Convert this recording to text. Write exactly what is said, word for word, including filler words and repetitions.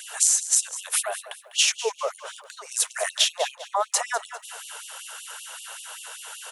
Yes, said my friend. Sure, please ranch in Montana.